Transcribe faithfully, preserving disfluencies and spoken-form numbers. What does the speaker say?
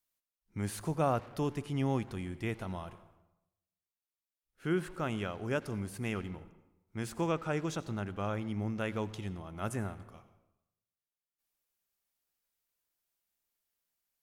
息子が圧倒的に多いというデータもある。夫婦間や親と娘よりも息子が介護者となる場合に問題が起きるのはなぜなのか。